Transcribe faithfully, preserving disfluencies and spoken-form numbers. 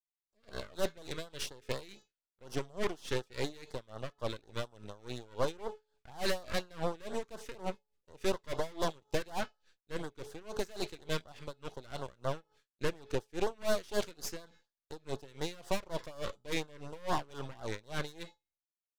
اعجبنا الامام الشافعي وجمهور الشافعيه كما نقل الامام النووي وغيره على انه لم يكفرهم، فرقه ضاله مبتدعه لم يكفرهم، وكذلك الامام احمد نقل عنه انه لم يكفرهم. وشيخ الاسلام ابن تيميه فرق بين النوع والمعين. يعني ايه؟